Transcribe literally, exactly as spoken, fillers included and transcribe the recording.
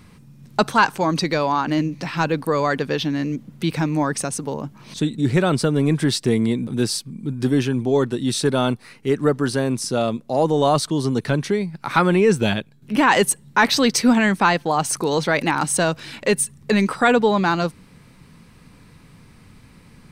a platform to go on and how to grow our division and become more accessible. So you hit on something interesting. In this division board that you sit on, it represents um, all the law schools in the country. How many is that? Yeah, it's actually two hundred five law schools right now. So it's an incredible amount of